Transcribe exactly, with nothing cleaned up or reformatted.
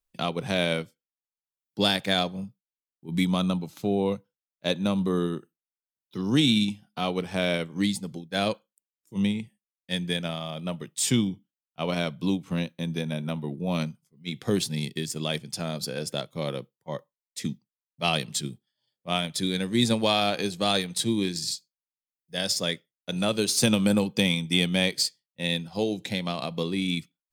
I would have Black Album would be my number four. At number three, I would have Reasonable Doubt for me. And then uh, number two, I would have Blueprint. And then at number one, for me personally, is The Life and Times of S. Carter Part Two, Volume Two. Volume Two. And the reason why it's Volume Two is that's like another sentimental thing. D M X and Hove came out, I believe,